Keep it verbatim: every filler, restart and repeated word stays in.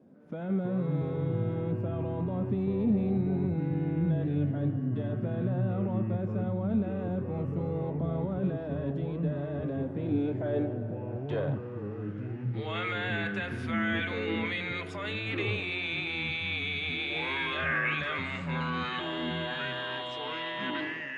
فمن فرض فيهن الحج فلا رفث ولا فسوق ولا جدال في الحج وما تفعلوا من خير يعلمه الله